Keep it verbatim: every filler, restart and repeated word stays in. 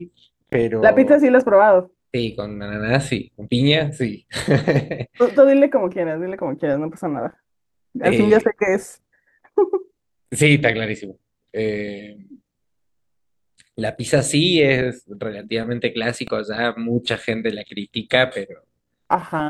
La pizza Pero sí la has probado. sí, con ananá sí, con piña sí. Tú, tú dile como quieras, dile como quieras, no pasa nada. Al fin ya sé Eh, qué es. sí, está clarísimo. Eh, la pizza sí es relativamente clásico, ya mucha gente la critica, pero, Ajá.